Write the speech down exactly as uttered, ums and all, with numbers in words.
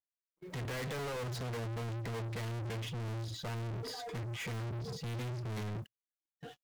The title also refers to a Can Fiction science fiction series named